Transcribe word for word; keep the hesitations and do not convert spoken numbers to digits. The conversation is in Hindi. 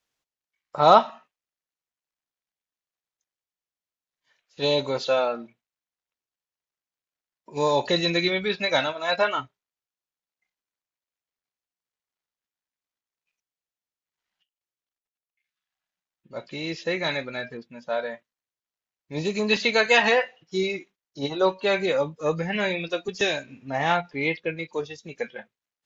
हाँ। श्रेया घोषाल। वो ओके जिंदगी में भी उसने गाना बनाया था ना। बाकी सही गाने बनाए थे उसने सारे। म्यूजिक इंडस्ट्री का क्या है कि ये लोग क्या कि अब अब है ना, ये मतलब कुछ नया क्रिएट करने की कोशिश नहीं कर रहे हैं।